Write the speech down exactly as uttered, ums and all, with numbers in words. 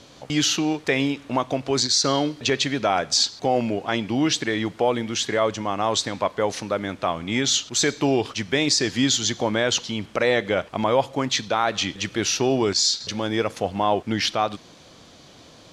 Isso tem uma composição de atividades, como a indústria e o polo industrial de Manaus tem um papel fundamental nisso. O setor de bens, serviços e comércio, que emprega a maior quantidade de pessoas de maneira formal no estado.